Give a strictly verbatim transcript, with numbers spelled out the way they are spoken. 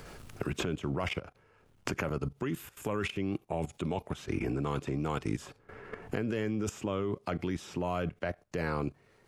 I return to Russia to cover the brief flourishing of democracy in the nineteen nineties, and then the slow, ugly slide back down